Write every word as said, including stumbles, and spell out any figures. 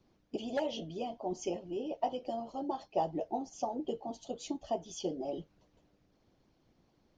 Village bien conservé avec un remarquable ensemble de constructions traditionnelles.